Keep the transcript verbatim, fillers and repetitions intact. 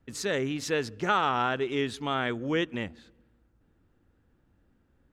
Say, he says, God is my witness.